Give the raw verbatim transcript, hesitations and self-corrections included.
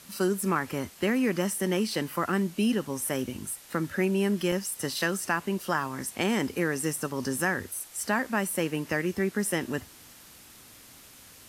Foods Market. They're your destination for unbeatable savings. From premium gifts to show-stopping flowers and irresistible desserts. Start by saving thirty-three percent with